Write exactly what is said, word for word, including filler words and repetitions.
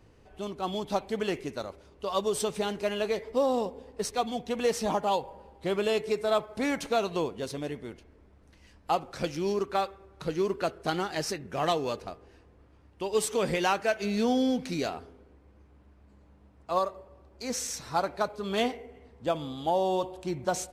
तो उनका मुंह था किबले की तरफ। तो अबू सुफियान कहने लगे, ओ इसका मुंह किबले से हटाओ, किबले की तरफ पीठ कर दो, जैसे मेरी पीठ। अब खजूर का खजूर का तना ऐसे गाड़ा हुआ था, तो उसको हिलाकर यूं किया, और इस हरकत में जब मौत की दस्त